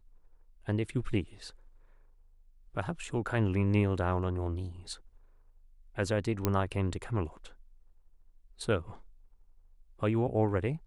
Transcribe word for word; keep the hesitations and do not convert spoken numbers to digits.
And if you please, perhaps you'll kindly kneel down on your knees, as I did when I came to Camelot. So, are you all ready?